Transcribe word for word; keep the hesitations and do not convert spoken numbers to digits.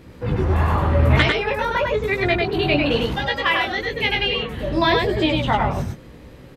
I remember my sister's gonna make me crazy. So the title is gonna be Lunch with Judy Charles.